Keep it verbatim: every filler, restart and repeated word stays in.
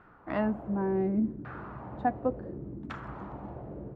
There's my checkbook.